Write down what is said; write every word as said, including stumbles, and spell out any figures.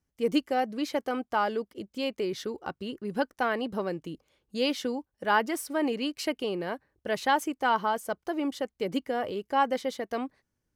सप्तत्यधिक द्विशतं तालुक इत्येतेषु अपि विभक्तानि भवन्ति, येषु राजस्वनिरीक्षकेन प्रशासिताः सप्तविंशत्यधिक एकादशशतं